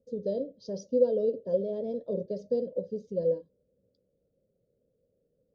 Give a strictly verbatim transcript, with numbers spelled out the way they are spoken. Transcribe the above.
zuten Saskibaloi taldearen aurkezpen ofiziala.